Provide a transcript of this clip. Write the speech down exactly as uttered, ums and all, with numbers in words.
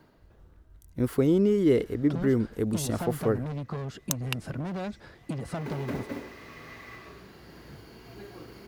Mfonyin ye ebibrem ebusia fofor.